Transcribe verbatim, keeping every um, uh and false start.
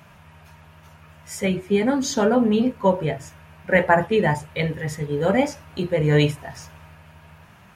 Se hicieron sólo mil copias, repartidas entre seguidores y periodistas.